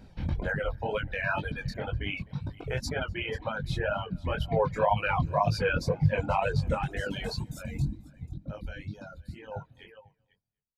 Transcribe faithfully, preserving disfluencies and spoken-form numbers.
They're going to pull him down, and it's going to be it's going to be a much uh, much more drawn out process, and, and not as not nearly as of a uh,